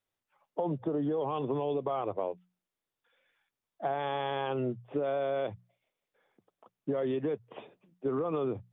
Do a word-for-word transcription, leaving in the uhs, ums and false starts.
om te de Johan van Oldenbarneveld. En uh, ja, je doet de runner